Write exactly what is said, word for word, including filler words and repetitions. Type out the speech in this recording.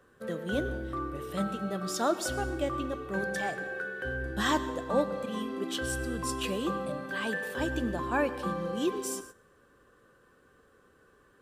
the wind preventing themselves from getting a pro-tan. But the oak tree, which stood straight and tried fighting the hurricane winds,